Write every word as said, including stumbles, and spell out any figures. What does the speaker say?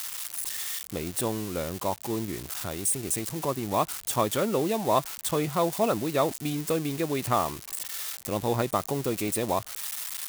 美中兩國官員喺星期四通過電話，財長魯欽話隨後可能會有面對面嘅會談。特朗普喺白宮對記者話，